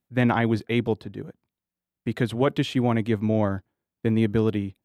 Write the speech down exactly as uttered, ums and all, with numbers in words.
then I was able to do it. Because what does she want to give more than the ability